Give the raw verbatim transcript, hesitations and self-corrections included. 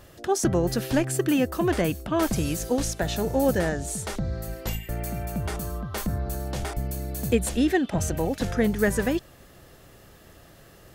It's possible to flexibly accommodate parties or special orders. It's even possible to print reservations